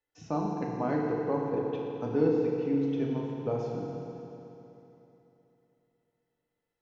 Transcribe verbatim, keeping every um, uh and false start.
Some admired the prophet, others accused him of blasphemy.